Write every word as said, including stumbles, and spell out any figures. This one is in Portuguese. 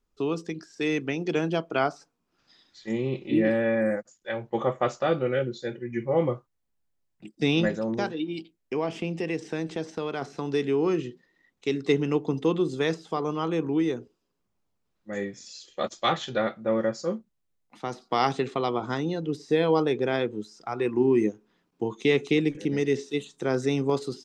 pessoas, tem que ser bem grande a praça. Sim, e E, é, é um pouco afastado, né, do centro de Roma, mas sim, é um... cara, e eu achei interessante essa oração dele hoje, que ele terminou com todos os versos falando aleluia. Mas faz parte da, da oração? Faz parte, ele falava, Rainha do céu, alegrai-vos, aleluia, porque aquele que mereceste trazer em vosso